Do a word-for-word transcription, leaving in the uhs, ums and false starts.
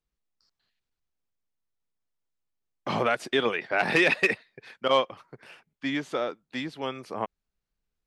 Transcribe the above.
Oh, that's Italy. Yeah. No, these uh these ones.